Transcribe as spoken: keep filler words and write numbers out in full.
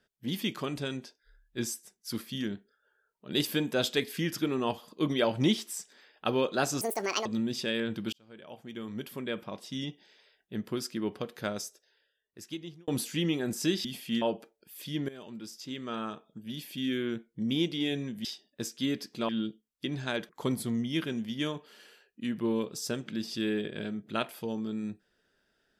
wie viel Content ist zu viel? Und ich finde, da steckt viel drin und auch irgendwie auch nichts. Aber lass es uns doch mal an. Michael, du bist ja heute auch wieder mit von der Partie. Impulsgeber-Podcast. Es geht nicht nur um Streaming an sich, wie viel, ich glaube, vielmehr um das Thema, wie viel Medien, wie es geht, glaube ich, Inhalt konsumieren wir über sämtliche ähm, Plattformen,